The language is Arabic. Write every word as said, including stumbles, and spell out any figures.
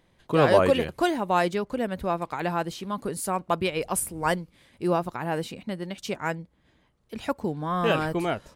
كلها ضايجة كلها ضايجة وكلها متوافق على هذا الشيء. ماكو إنسان طبيعي أصلا يوافق على هذا الشيء. إحنا بدنا نحكي عن الحكومات الحكومات